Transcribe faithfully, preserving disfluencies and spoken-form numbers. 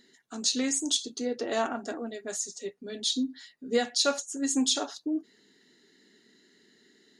Anschließend studierte er an der Universität München Wirtschaftswissenschaften.